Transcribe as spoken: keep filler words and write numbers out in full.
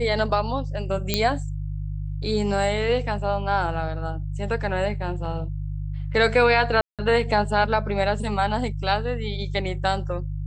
Ya nos vamos en dos días y no he descansado nada, la verdad. Siento que no he descansado. Creo que voy a tratar de descansar la primera semana de clases y, y que ni tanto.